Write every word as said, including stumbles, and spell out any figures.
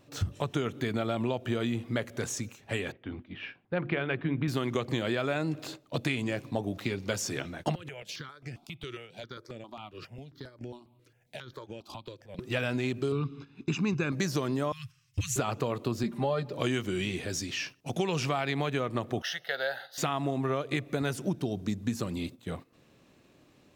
a történelem lapjai megteszik helyettünk is. Nem kell nekünk bizonygatni a jelent, a tények magukért beszélnek. A magyarság kitörölhetetlen a város múltjából, eltagadhatatlan jelenéből, és minden bizonnyal hozzátartozik majd a jövőjéhez is. A kolozsvári Magyar Napok sikere számomra éppen ez utóbbit bizonyítja.